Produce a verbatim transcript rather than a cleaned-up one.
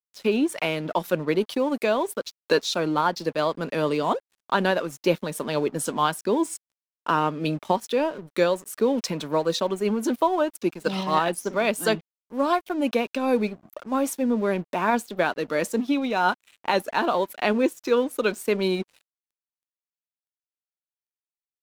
tease and often ridicule the girls that that show larger development early on. I know that was definitely something I witnessed at my schools. Um, I mean, posture, girls at school tend to roll their shoulders inwards and forwards because it yeah, hides absolutely. the breast. So right from the get-go, we most women were embarrassed about their breasts, and here we are as adults, and we're still sort of semi